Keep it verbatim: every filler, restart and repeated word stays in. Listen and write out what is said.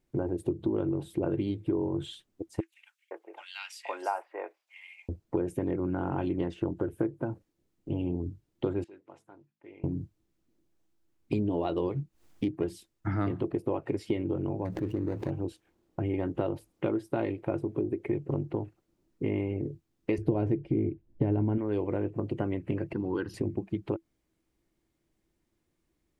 las estructuras, los ladrillos, etcétera. Con láser. Con láser. Puedes tener una alineación perfecta. Eh, entonces es bastante innovador y pues Ajá. siento que esto va creciendo, ¿no? Va creciendo a pasos agigantados. Claro está el caso pues de que de pronto eh, esto hace que ya la mano de obra de pronto también tenga que moverse un poquito